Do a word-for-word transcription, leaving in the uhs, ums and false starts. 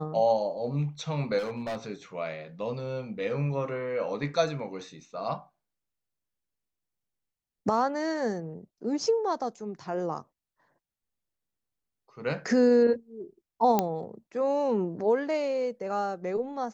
어, 엄청 매운맛을 좋아해. 너는 매운 거를 어디까지 먹을 수 있어? 나는 음식마다 좀 달라. 그래? 그, 어, 좀, 원래 내가 매운맛